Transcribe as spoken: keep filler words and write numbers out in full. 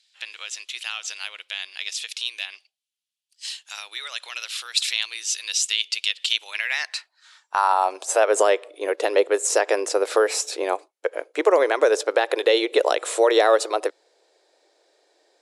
was in two thousand. I would have been, I guess, fifteen then. Uh, we were like one of the first families in the state to get cable internet. Um, so that was like, you know, ten megabits a second. So the first, you know, people don't remember this, but back in the day, you'd get like forty hours a month of